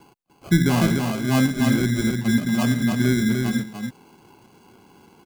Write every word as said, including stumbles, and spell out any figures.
Two guys, one